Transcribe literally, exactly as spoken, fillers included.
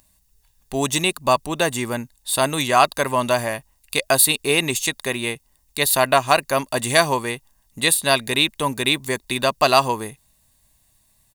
ਪੂਜਨੀਕ ਬਾਪੂ ਦਾ ਜੀਵਨ ਸਾਨੂੰ ਯਾਦ ਕਰਵਾਉਂਦਾ ਹੈ ਕਿ ਅਸੀਂ ਇਹ ਨਿਸ਼ਚਿਤ ਕਰੀਏ ਕਿ ਸਾਡਾ ਹਰ ਕੰਮ ਅਜਿਹਾ ਹੋਵੇ, ਜਿਸ ਨਾਲ ਗ਼ਰੀਬ ਤੋਂ ਗ਼ਰੀਬ ਵਿਅਕਤੀ ਦਾ ਭਲਾ ਹੋਵੇ।